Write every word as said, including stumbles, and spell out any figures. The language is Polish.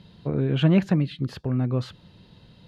że nie chce mieć nic wspólnego z